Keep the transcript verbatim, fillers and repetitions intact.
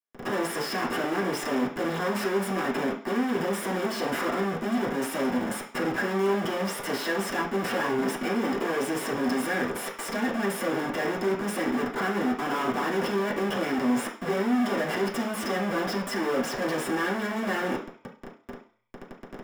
Place a shop from Motherscape in Whole Foods Market, the new destination for unbeatable savings. From premium gifts to show-stopping flowers and irresistible desserts. Start by saving thirty-three percent with Prime on all body care and candles. Then get a fifteen stem bunch of tulips for just nine ninety-nine.